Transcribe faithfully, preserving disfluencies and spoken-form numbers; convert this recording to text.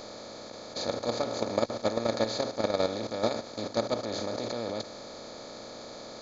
Sarcòfag format per una caixa paral·lelepípede i tapa prismàtica de baix volum.